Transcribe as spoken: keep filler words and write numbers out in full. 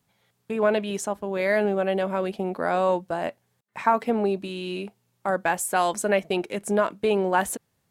We want to be self-aware and we want to know how we can grow, but how can we be our best selves? And I think it's not being less